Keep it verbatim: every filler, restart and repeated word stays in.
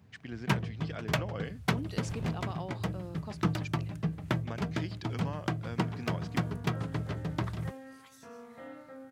Die Spiele sind natürlich nicht alle neu. Und es gibt aber auch äh, kostenlose Spiele. Man kriegt immer, ähm, genau, es gibt